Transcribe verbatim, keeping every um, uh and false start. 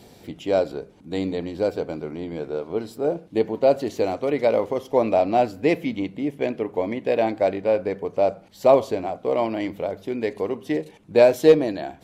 beneficiază de indemnizația pentru limite de vârstă deputații senatorii care au fost condamnați definitiv pentru comiterea în calitate de deputat sau senator a unei infracțiuni de corupție. De asemenea,